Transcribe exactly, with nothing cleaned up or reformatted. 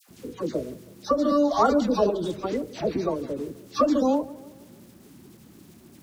చూశారు. కొందరు ఆరోగ్య బలం చెప్పారు, హ్యాపీగా ఉంటారు. కొందరు